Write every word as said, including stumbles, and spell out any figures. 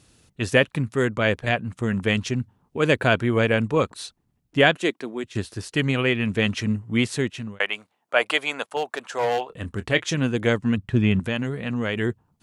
Is that conferred by a patent for invention or the copyright on books, the object of which is to stimulate invention, research, and writing by giving the full control and protection of the government to the inventor and writer